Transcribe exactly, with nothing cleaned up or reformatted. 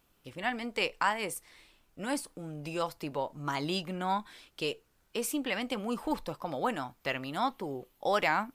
Que finalmente Hades no es un dios tipo maligno, que es simplemente muy justo. Es como, bueno, terminó tu hora